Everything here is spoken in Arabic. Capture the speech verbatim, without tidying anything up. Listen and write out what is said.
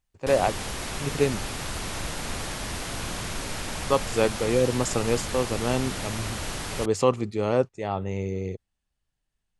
بتلاقي عادي دي ترند. بالظبط زي الجيار مثلا يا اسطى، زمان كان كان بيصور فيديوهات يعني